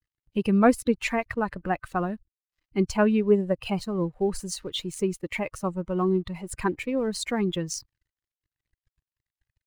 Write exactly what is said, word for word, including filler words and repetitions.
He can mostly track like a blackfellow, and tell you whether the cattle or horses which he sees the tracks of are belonging to his country or a stranger's.